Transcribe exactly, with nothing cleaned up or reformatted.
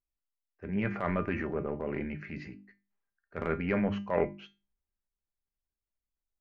Tenia fama de jugador valent i físic, que rebia molts colps.